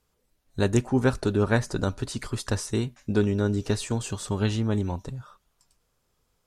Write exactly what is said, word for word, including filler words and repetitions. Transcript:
La découverte de restes d'un petit crustacé donne une indication sur son régime alimentaire.